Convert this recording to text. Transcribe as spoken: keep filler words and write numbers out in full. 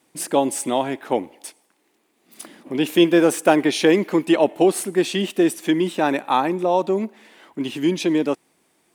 uns ganz nahe kommt. Und ich finde, das ist ein Geschenk und die Apostelgeschichte ist für mich eine Einladung und ich wünsche mir, dass